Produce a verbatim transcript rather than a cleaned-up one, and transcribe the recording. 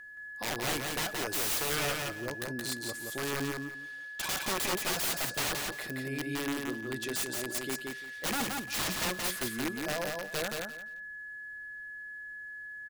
All right, that was Sarah Wilkins-Laflamme talking to us about the Canadian religious landscape. Any jump outs for you, Elle, there?